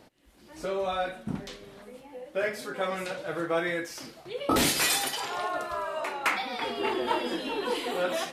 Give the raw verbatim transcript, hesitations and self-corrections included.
So, uh, thanks for coming, everybody. It's let's